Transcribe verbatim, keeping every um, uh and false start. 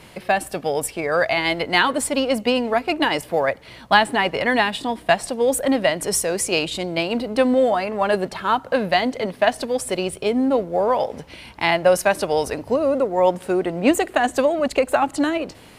festivals here, and now the city is being recognized for it. Last night, the International Festivals and Events Association named Des Moines one of the top event and festival cities in the world. And those festivals include the World Food and Music Festival, which kicks off tonight.